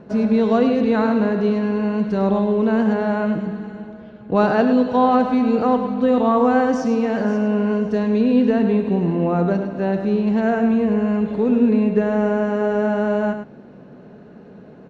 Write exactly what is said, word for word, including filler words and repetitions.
بغير عمد ترونها وألقى في الأرض رواسي أن تميد بكم وبث فيها من كل دابة